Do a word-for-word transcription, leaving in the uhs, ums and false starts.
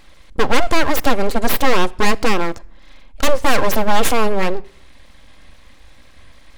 But one thought was given to the story of Black Donald, and that was a reassuring one.